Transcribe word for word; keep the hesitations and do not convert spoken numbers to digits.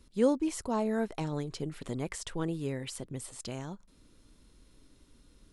"You'll be Squire of Allington for the next twenty years," said Missus Dale.